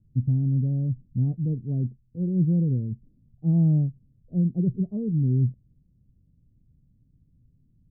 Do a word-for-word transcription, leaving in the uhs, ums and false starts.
some time ago. Now, but, like, it is what it is. Uh, and I guess in other news,